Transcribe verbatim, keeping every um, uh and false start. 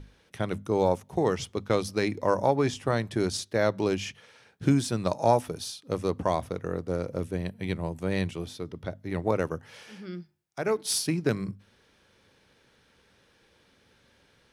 kind of go off course because they are always trying to establish who's in the office of the prophet or the evan- you know evangelist or the you know whatever. Mm-hmm. I don't see them